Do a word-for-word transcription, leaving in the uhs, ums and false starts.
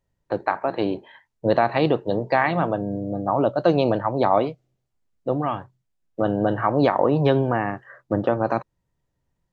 thực tập á, thì người ta thấy được những cái mà mình mình nỗ lực á. Tất nhiên mình không giỏi, đúng rồi, mình mình không giỏi nhưng mà mình cho người ta